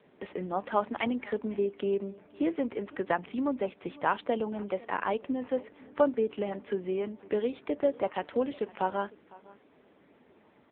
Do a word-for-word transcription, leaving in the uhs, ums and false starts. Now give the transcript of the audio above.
es in Nordhausen einen Krippenweg geben. Hier sind insgesamt siebenundsechzig Darstellungen des Ereignisses von Bethlehem zu sehen, berichtete der katholische Pfarrer